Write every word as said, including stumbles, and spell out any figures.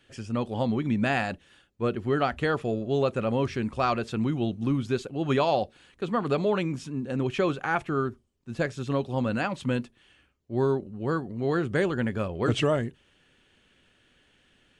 Texas and Oklahoma. We can be mad, but if we're not careful, we'll let that emotion cloud us, and we will lose this. We'll be all – because remember, the mornings and, and the shows after the Texas and Oklahoma announcement were, were where's Baylor going to go? Where's, That's right.